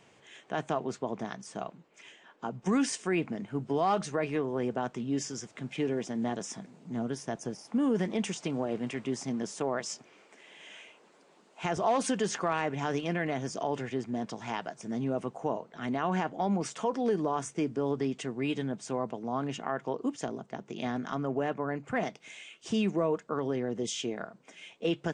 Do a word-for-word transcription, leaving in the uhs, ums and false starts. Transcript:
that I thought was well done. So, uh, Bruce Friedman, who blogs regularly about the uses of computers in medicine. Notice that's a smooth and interesting way of introducing the source. Has also described how the internet has altered his mental habits. And then you have a quote. I now have almost totally lost the ability to read and absorb a longish article, oops, I left out the N, on the web or in print, he wrote earlier this year. A